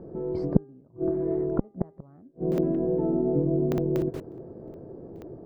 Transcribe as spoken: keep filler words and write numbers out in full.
Studio. Click that one.